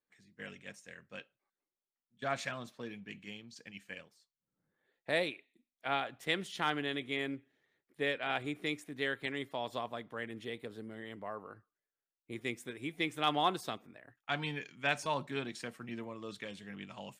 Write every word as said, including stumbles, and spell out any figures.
because he barely gets there. But Josh Allen's played in big games, and he fails. Hey, uh, Tim's chiming in again that uh, he thinks that Derrick Henry falls off like Brandon Jacobs and Marion Barber. He thinks that he thinks that I'm onto something there. I mean, that's all good, except for neither one of those guys are going to be in the Hall of Fame.